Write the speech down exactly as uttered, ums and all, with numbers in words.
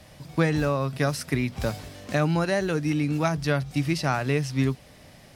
quello che ho scritto. È un modello di linguaggio artificiale sviluppato